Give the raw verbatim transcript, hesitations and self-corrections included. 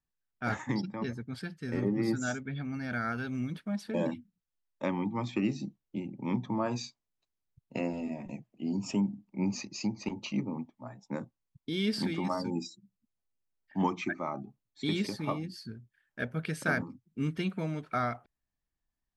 Ah, com Então, certeza, com certeza. Um eles funcionário bem remunerado é muito mais é, feliz. é muito mais feliz e muito mais é, e incen- ince- se incentiva muito mais, né? Isso, Muito isso, mais motivado. Esqueci a isso, palavra. isso. É porque, sabe, Aham, não tem como.